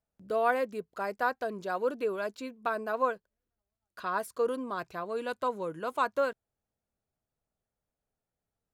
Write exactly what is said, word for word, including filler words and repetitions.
दोळे दिपकायता तंजावूर देवळाची बांदावळ, खास करून माथ्यावयलो तो व्हडलो फातर.